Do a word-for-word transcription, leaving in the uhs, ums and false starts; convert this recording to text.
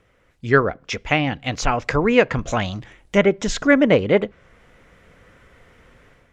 Europe, Japan, and South Korea complained that it discriminated